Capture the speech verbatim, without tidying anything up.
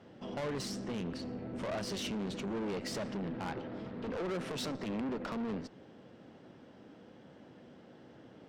hardest things for us as humans to really accept in the body. In order for something new to come in,